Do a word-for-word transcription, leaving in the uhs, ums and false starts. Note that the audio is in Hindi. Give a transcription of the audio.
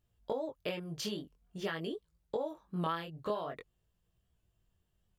ओ एम जी यानी ओह माय गॉड।